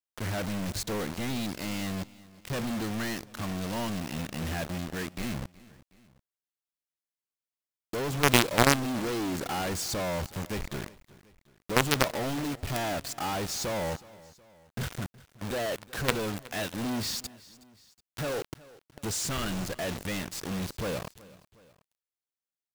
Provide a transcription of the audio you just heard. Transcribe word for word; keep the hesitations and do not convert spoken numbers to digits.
for having an historic game, and Kevin Durant coming along and, and having a great game. Those were the only ways I saw for victory. Those were the only paths I saw that could have at least helped the Suns advance in these playoffs.